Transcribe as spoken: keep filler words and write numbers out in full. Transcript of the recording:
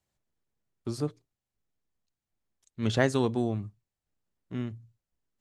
بالظبط. مش عايز هو ابوه وامه. مم.